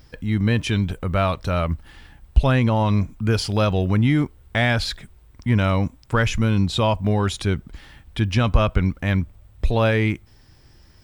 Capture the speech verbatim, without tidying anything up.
You mentioned about um, playing on this level. When you ask, you know, freshmen and sophomores to to jump up and, and play